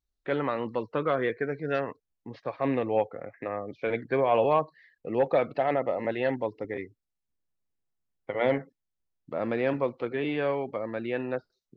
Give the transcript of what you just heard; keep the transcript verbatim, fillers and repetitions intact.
نتكلم عن البلطجة، هي كده كده مستوحاة من الواقع. احنا مش هنكدب على بعض، الواقع بتاعنا بقى مليان بلطجية. تمام. بقى مليان بلطجية وبقى مليان ناس